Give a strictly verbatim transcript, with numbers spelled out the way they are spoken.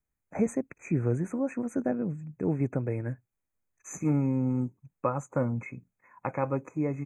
receptivas. Isso eu acho que você deve ouvir ouvir também, né? Sim, bastante. Acaba que a